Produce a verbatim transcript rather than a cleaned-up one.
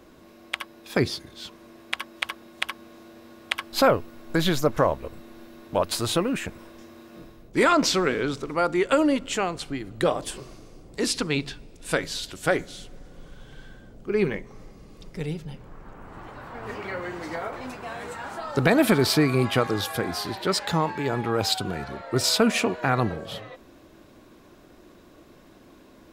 Faces. So, this is the problem. What's the solution? The answer is that about the only chance we've got is to meet face to face. Good evening. Good evening. The benefit of seeing each other's faces just can't be underestimated. We're social animals.